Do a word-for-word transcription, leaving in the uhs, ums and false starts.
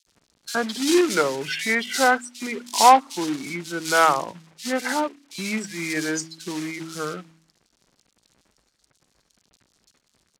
And do you know, she attracts me awfully even now, yet how easy it is to leave her.